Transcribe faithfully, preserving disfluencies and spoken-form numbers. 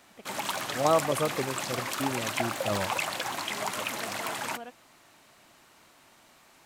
وانبسطت وشرفتيني اكيد طبعا.